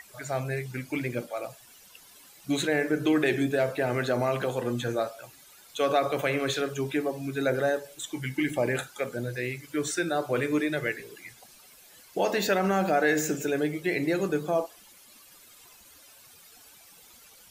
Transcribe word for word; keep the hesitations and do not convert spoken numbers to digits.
आपके सामने बिल्कुल नहीं कर पा रहा। दूसरे एंड पे दो डेब्यू थे आपके आमिर जमाल का, खुर्रम शहजाद का। चौथा आपका फ़हीम अशरफ, जो कि अब मुझे लग रहा है उसको बिल्कुल ही फारिग कर देना चाहिए, क्योंकि उससे ना बॉलिंग हो रही है ना बैटिंग हो रही है। बहुत ही शर्मनाक आ रहा है इस सिलसिले में, क्योंकि इंडिया को देखो आप